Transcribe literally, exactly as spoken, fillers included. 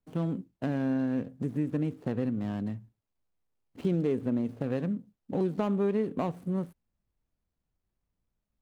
Televizyon eee, dizi izlemeyi severim yani. Film de izlemeyi severim. O yüzden böyle aslında